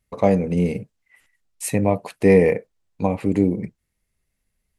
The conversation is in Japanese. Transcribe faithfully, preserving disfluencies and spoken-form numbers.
高いのに、狭くて、まあ古い